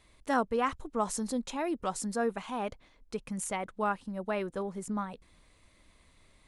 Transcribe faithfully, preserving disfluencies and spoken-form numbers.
"There'll be apple blossoms and cherry blossoms overhead," Dickon said, working away with all his might.